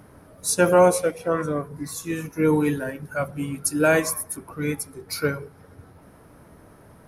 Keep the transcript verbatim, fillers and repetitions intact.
Several sections of the disused railway line have been utilised to create the trail.